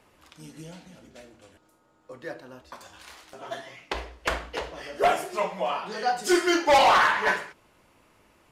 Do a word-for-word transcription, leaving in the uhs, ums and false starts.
Ni gbe an abi Bible to. Ode atalati. That's strong one. Jimmy boy.